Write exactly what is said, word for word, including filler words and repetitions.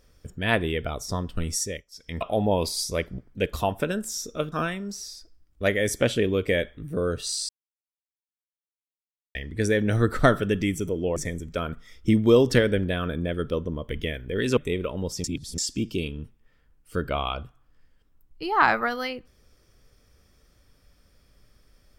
with Maddie about Psalm twenty-six and almost like the confidence of times. Like I especially look at verse because they have no regard for the deeds of the Lord his hands have done. He will tear them down and never build them up again. There is a David almost seems to be speaking for God. Yeah, I relate.